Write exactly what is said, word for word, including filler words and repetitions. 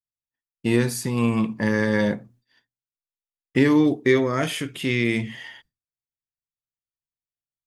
E assim, é, eu, eu acho que